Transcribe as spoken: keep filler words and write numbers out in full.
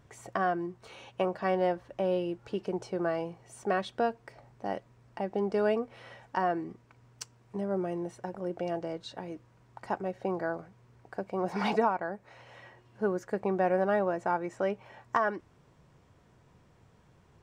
um, and kind of a peek into my smash book that I've been doing. Um, never mind this ugly bandage. I cut my finger cooking with my daughter, who was cooking better than I was, obviously. Um,